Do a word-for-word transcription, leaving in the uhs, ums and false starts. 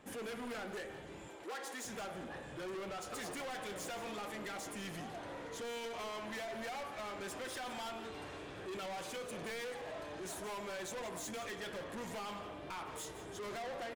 Phone everywhere and there. Watch this interview, then you understand. It's D Y twenty-seven Laughing Gas T V. So um, we, are, we have um, a special man in our show today. It's from uh, it's one of the senior agents of Provam Apps. So what can